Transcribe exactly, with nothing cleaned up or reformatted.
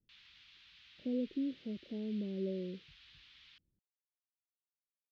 Quality Hotel Marlow